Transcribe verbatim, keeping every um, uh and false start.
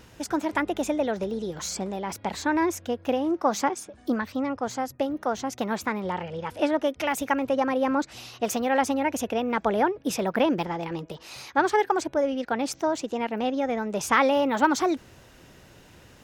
desconcertante, que es el de los delirios, el de las personas que creen cosas, imaginan cosas, ven cosas que no están en la realidad. Es lo que clásicamente llamaríamos el señor o la señora que se creen Napoleón y se lo creen verdaderamente. Vamos a ver cómo se puede vivir con esto, si tiene remedio, de dónde sale. Nos vamos al